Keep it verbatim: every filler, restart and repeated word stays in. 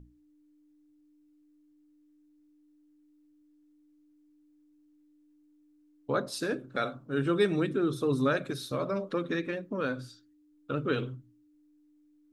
Pode ser, cara. Eu joguei muito Souls-like, só dá um toque aí que a gente conversa. Tranquilo.